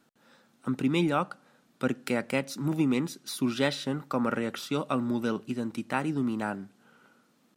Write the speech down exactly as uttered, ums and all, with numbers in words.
En primer lloc, perquè aquests moviments sorgeixen com a reacció al model identitari dominant.